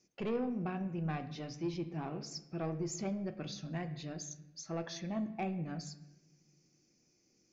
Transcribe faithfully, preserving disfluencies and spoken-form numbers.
Crea un banc d'imatges digitals per al disseny de personatges seleccionant eines